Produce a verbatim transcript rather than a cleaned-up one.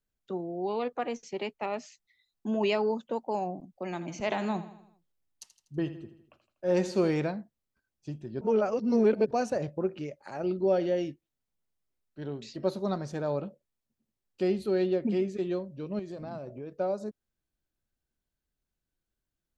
Tú al parecer estás muy a gusto con, con la mesera, ¿no? Viste, eso era. Si te yo todos lados no me pasa, es porque algo hay ahí. Pero, ¿qué pasó con la mesera ahora? ¿Qué hizo ella? ¿Qué hice yo? Yo no hice nada. Yo estaba